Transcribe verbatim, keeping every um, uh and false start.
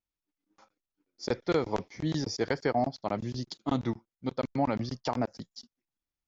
Cette œuvre puise ses références dans la musique hindoue, notamment la musique carnatique.